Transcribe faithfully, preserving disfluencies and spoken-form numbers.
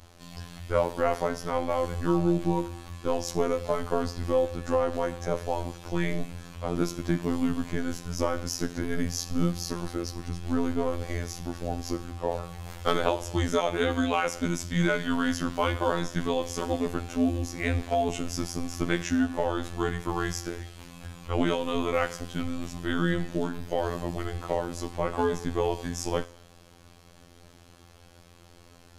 Now graphite is not allowed in your rulebook. Elsewhere, Pine Cars developed a dry white Teflon with cling. Uh, this particular lubricant is designed to stick to any smooth surface, which is really going to enhance the performance of your car. And to help squeeze out every last bit of speed out of your racer, Pine Car has developed several different tools and polishing systems to make sure your car is ready for race day. Now we all know that axle tuning is a very important part of a winning car, so Pine Car has developed these select